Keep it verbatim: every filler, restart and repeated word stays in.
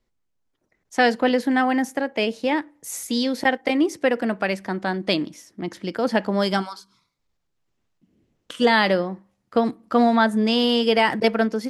¿Sabes cuál es una buena estrategia? Sí usar tenis, pero que no parezcan tan tenis. ¿Me explico? O sea, como digamos, claro, com- como más negra. De pronto, si